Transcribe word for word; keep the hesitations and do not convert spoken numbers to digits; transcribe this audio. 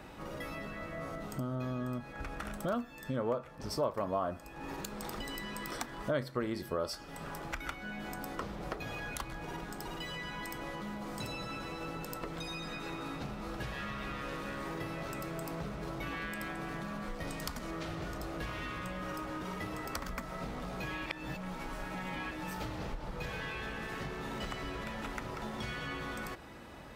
Uh, well, you know what? It's still a front line. That makes it pretty easy for us.